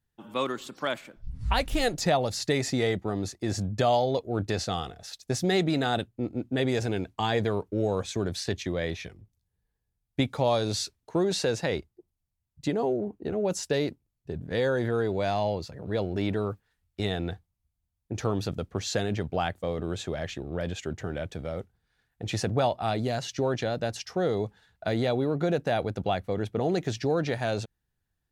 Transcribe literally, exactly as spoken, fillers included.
voter suppression. I can't tell if Stacey Abrams is dull or dishonest. This may be not, maybe isn't an either-or sort of situation, because Cruz says, "Hey, do you know, you know what state did very, very well? It was like a real leader in, in terms of the percentage of black voters who actually registered, turned out to vote." And she said, "Well, uh, yes, Georgia, that's true. Uh, yeah, we were good at that with the black voters, but only because Georgia has